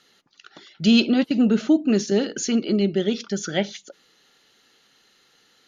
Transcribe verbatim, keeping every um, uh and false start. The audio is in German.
Die nötigen Befugnisse sind in dem Bericht des Rechts